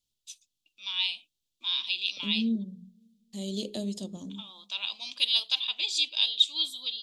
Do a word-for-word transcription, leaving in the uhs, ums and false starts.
معاه، مع هيليق معاه. مم. هيليق قوي طبعا. اه طر- ممكن لو طرحة بيج يبقى الشوز